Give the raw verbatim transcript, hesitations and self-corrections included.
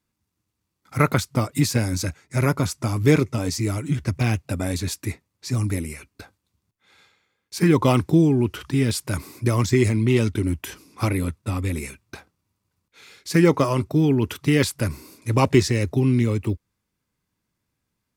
Rakastaa isäänsä ja rakastaa vertaisiaan yhtä päättäväisesti, se on veljeyttä. Se, joka on kuullut tiestä ja on siihen mieltynyt, harjoittaa veljeyttä. Se, joka on kuullut tiestä ja vapisee kunnioitu